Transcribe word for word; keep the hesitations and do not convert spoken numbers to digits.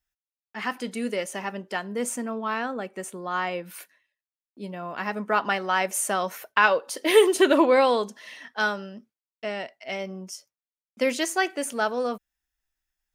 I have to do this. I haven't done this in a while, like this live, you know, I haven't brought my live self out into the world. Um, uh, and there's just like this level of